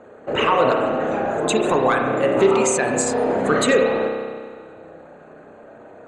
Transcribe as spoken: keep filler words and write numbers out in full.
Paladine, two for one at fifty cents for two.